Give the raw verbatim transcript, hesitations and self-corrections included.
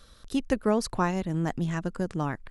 Keep the girls quiet and let me have a good lark.